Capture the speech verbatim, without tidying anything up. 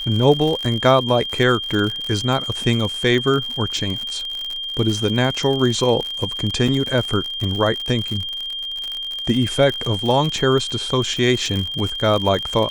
A noble and godlike character is not a thing of favor or chance, but is the natural result of continued effort in right thinking, the effect of long-cherished association with godlike thought.